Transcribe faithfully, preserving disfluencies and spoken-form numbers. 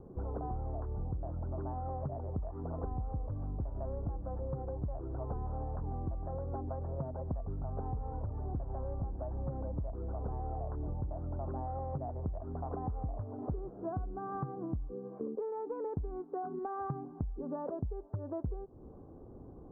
You gotta stick to the thing.